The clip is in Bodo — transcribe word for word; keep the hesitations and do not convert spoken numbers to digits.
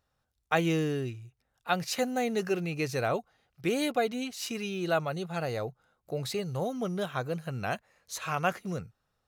आयै! आं चेन्नाई नोगोरनि गेजेराव बेबायदि सिरि लामानि भारायाव गंसे न' मोन्नो हागोन होन्ना सानाखैमोन!